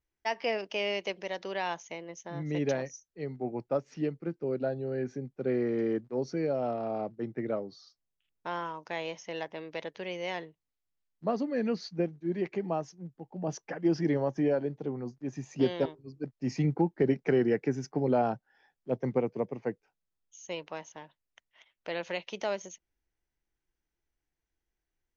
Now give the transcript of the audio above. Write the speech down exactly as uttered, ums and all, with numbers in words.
¿A qué, qué temperatura hace en esas Mira, eh, fechas? en Bogotá siempre todo el año es entre doce a veinte grados. Ah, ok, es la temperatura ideal. Más o menos, de- yo diría que más, un poco más cálido sería más ideal entre unos diecisiete a Mm, unos veinticinco. cre- creería que esa es como la, la temperatura perfecta. sí, puede ser. Pero el fresquito a veces